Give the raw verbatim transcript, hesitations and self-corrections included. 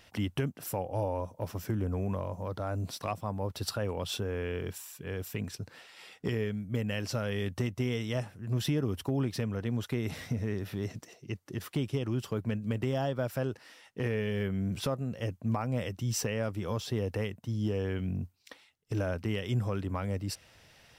blive dømt for at, at forfølge nogen, og, og der er en strafferamme op til tre års øh, fængsel. Øh, men altså, det, det, ja, nu siger du et skoleeksempel, og det er måske et, et, et forkert udtryk, men, men det er i hvert fald øh, sådan, at mange af de sager, vi også ser i dag, de, øh, eller det er indholdet i mange af de